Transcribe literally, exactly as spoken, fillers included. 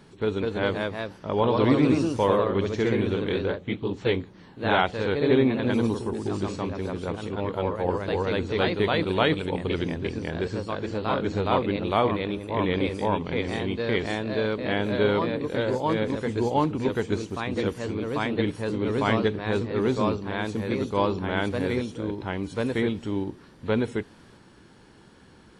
President have, have uh, one of the reasons for vegetarianism is that people think that uh, killing animals for food is something that is absolutely uncalled for, like, like taking the life of a living being, and this is not this has not this has not been allowed in any form, in any case. And and if you go on to look at this misconception, we find that we will find that it has arisen simply because man has at times failed to benefit